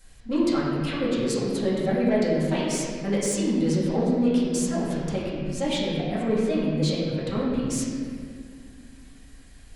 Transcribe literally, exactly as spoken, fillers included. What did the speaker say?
Meantime, the carriages all turned very red in the face, and it seemed as if old Nick himself had taken possession of everything in the shape of a timepiece.